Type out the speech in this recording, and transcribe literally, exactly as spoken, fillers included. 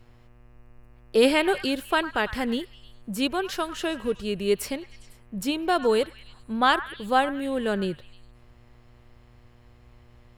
এহেন ইরফান পাঠানই জীবন সংশয় ঘটিয়ে দিয়েছেন জিম্বাবোয়ের মার্ক ভার্মিউলনের